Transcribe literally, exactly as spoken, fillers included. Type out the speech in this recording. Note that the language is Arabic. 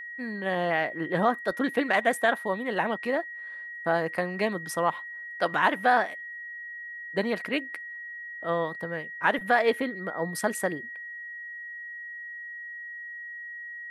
آه، اللي هو انت طول الفيلم قاعد عايز تعرف هو مين اللي عمل كده، فكان جامد بصراحة. طب عارف بقى دانيال كريج؟ اه تمام. عارف بقى ايه فيلم او مسلسل